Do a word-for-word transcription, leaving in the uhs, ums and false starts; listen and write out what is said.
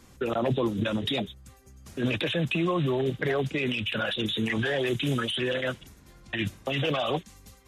ciudadano colombiano tiene. En este sentido, yo creo que mientras el señor Benedetti no sea condenado,